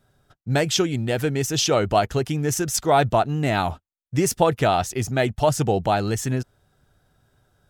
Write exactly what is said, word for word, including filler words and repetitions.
Make sure you never miss a show by clicking the subscribe button now. This podcast is made possible by listeners.